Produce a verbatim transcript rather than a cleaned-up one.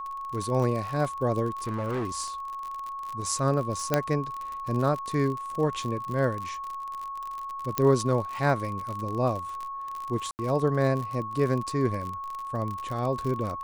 was only a half-brother to Maurice, the son of a second and not too fortunate marriage. But there was no halving of the love which the elder man had given to him from childhood up.